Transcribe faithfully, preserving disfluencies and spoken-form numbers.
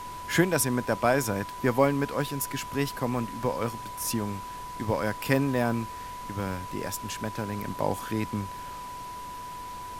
Schön, dass ihr mit dabei seid. Wir wollen mit euch ins Gespräch kommen und über eure Beziehung, über euer Kennenlernen, über die ersten Schmetterlinge im Bauch reden